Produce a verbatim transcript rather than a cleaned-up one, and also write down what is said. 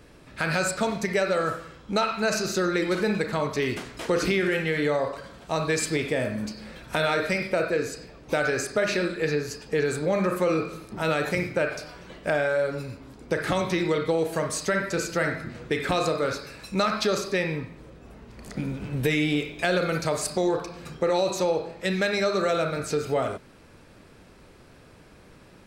and has come together not necessarily within the county, but here in New York on this weekend. And I think that is, that is special, it is, it is wonderful, and I think that um, the county will go from strength to strength because of it, not just in the element of sport, but also in many other elements as well.